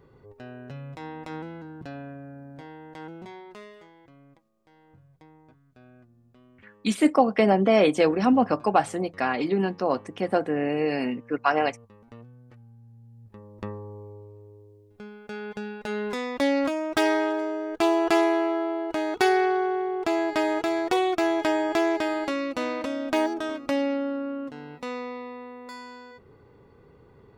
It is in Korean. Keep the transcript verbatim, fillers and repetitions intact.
있을 것 같긴 한데 이제 우리 한번 겪어봤으니까 인류는 또 어떻게 해서든 그 방향을